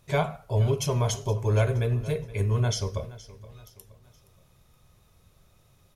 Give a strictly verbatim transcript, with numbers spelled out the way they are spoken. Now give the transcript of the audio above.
O mucho más popularmente en una sopa.